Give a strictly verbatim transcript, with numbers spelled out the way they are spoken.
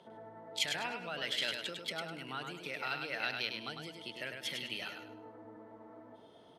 शराब वाला शख्स चुपचाप नमाजी के आगे आगे मस्जिद की तरफ चल दिया।